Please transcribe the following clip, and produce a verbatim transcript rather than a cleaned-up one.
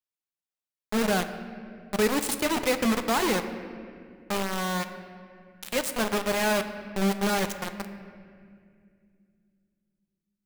Ну да. Боевую систему при этом рвали, э, честно говоря, не знаю, что